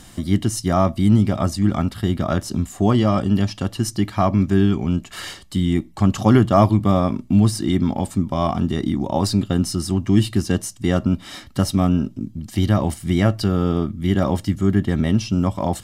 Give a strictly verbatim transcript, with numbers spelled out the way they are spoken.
jedes Jahr weniger Asylanträge als im Vorjahr in der Statistik haben will, und die Kontrolle darüber muss eben offenbar an der E U-Außengrenze so durchgesetzt werden, dass man weder auf Werte, weder auf die Würde der Menschen noch auf